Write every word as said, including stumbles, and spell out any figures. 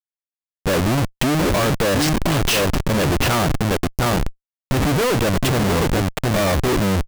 that we do our best each and every time. And every time. If you've ever done a turn rope, uh, Brittany